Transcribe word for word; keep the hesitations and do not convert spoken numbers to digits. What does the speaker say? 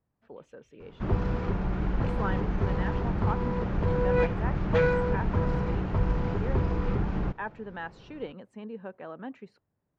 Association. This line became a national talking point for gun rights activists after the, after the mass shooting at Sandy Hook Elementary School.